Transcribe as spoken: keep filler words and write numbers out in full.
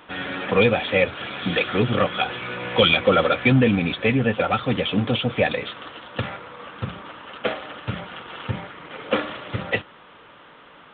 Prueba SER de Cruz Roja, con la colaboración del Ministerio de Trabajo y Asuntos Sociales.